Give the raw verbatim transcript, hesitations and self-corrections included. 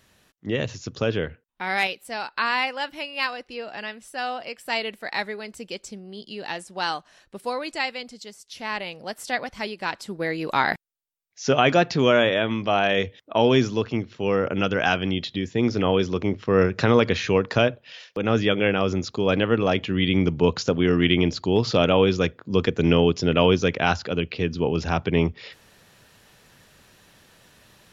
Yes, it's a pleasure. All right. So I love hanging out with you, and I'm so excited for everyone to get to meet you as well. Before we dive into just chatting, let's start with how you got to where you are. So I got to where I am by always looking for another avenue to do things and always looking for kind of like a shortcut. When I was younger and I was in school, I never liked reading the books that we were reading in school. So I'd always like look at the notes and I'd always like ask other kids what was happening.